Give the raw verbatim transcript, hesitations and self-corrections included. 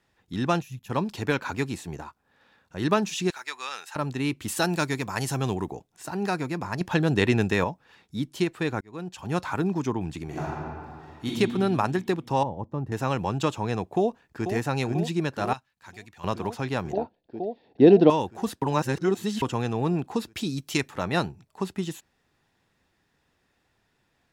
일반 주식처럼 개별 가격이 있습니다. 일반 주식의 가격은 사람들이 비싼 가격에 많이 사면 오르고 싼 가격에 많이 팔면 내리는데요. 이티에프의 가격은 전혀 다른 구조로 움직입니다. 이티에프는 만들 때부터 어떤 대상을 먼저 정해놓고 그 대상의 움직임에 따라 가격이 변하도록 설계합니다. 예를 들어 코스피를 정해놓은 코스피 이티에프라면 코스피 지수